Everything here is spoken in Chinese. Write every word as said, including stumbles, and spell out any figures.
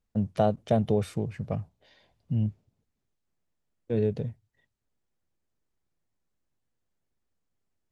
嗯，大占多数是吧？嗯，对对对。